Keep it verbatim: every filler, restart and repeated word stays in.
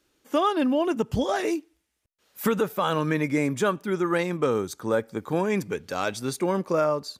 fun and wanted to play. For the final minigame, jump through the rainbows, collect the coins, but dodge the storm clouds.